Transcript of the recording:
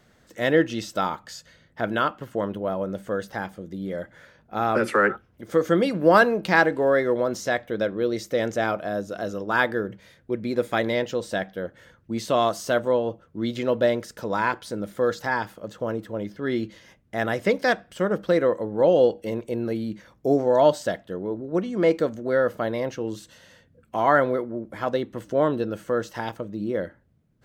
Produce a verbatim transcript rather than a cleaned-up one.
Energy stocks have not performed well in the first half of the year. Um, That's right. For for me, one category or one sector that really stands out as as a laggard would be the financial sector. We saw several regional banks collapse in the first half of twenty twenty-three, and I think that sort of played a, a role in, in the overall sector. What do you make of where financials are and where, how they performed in the first half of the year?